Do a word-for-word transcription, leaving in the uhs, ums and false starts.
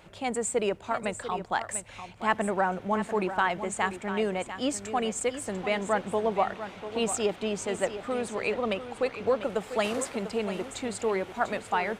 Kansas City apartment Kansas City complex. Apartment complex. It happened around one forty-five this afternoon at East twenty-sixth and Van Brunt Boulevard. K C F D says that crews were able to make quick work of the flames containing the two-story apartment fire.